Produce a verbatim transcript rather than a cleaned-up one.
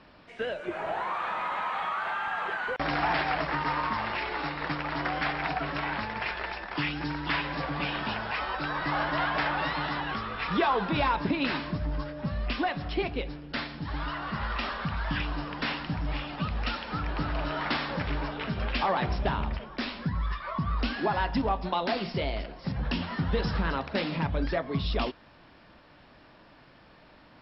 Yo, V I P, let's kick it. All right, stop. While I do up my laces, this kind of thing happens every show.